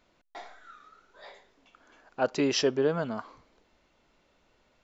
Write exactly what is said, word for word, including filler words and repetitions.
А ты еще беременна?